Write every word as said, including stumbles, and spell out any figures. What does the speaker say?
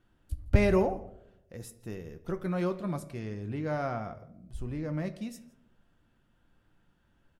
Pero, este, creo que no hay otra más que Liga, su Liga M X.